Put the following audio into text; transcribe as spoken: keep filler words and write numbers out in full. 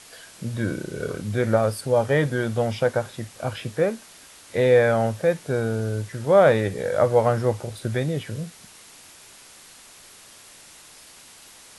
de, de la soirée de, dans chaque archi- archipel. Et euh, en fait, euh, tu vois, et avoir un jour pour se baigner, tu vois.